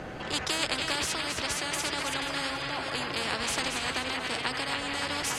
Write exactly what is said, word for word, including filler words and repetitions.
y que en caso de presencia de una columna de humo eh, avisar inmediatamente a Carabineros